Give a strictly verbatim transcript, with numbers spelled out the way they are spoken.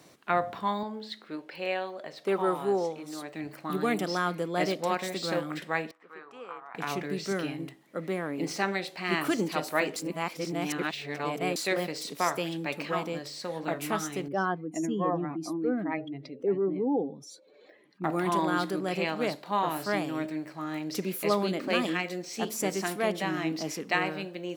Our palms grew pale as there were rules. In northern climes. You weren't allowed to let it touch the ground. Right if it did, it should be burned skin. Or buried. In summer's past, you couldn't how just bright the next in the surface sparked by countless solar mines. Our trusted God would see and you'd be spurned. There were rules. You Our weren't allowed to let it rip or fray, in northern climes, to be flown at night, hide and seek upset its regimen, as it diving were. Beneath